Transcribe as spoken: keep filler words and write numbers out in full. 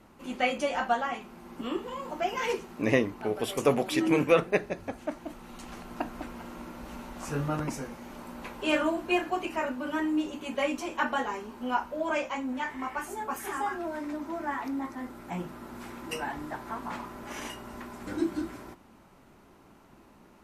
Kita ijay abalay. Hmm, obay nga. Neng, focus ko to buksit mo na. Selma nang say. Irumpir ko ti karbangan mi iti dayjay abalay nga uray anyat mapaspasawa. Ano buraan na ka? Ay, buraan na ka.